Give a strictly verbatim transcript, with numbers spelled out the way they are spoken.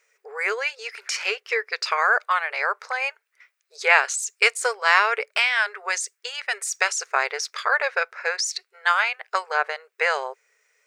Really? You can take your guitar on an airplane? Yes, it's allowed and was even specified as part of a post nine eleven bill.